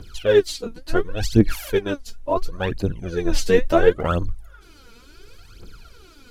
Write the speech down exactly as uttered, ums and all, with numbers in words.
demonstrates a deterministic finite automaton using a state diagram.